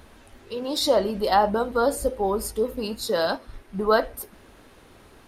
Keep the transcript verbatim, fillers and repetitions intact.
Initially, the album was supposed to feature duets.